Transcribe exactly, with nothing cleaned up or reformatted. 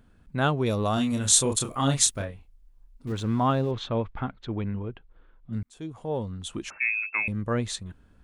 Now we are lying in a sort of ice bay. There is a mile or so of pack to windward, and two horns which are embracing us.